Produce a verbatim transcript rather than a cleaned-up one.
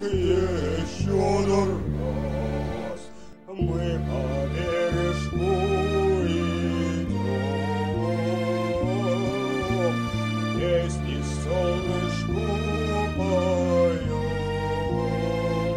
Еще раз мы по бережку идем, песни солнышку поем.